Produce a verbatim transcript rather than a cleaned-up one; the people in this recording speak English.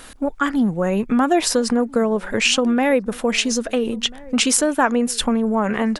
Well, anyway, Mother says no girl of hers she'll marry before she's of age, and she says that means twenty-one, and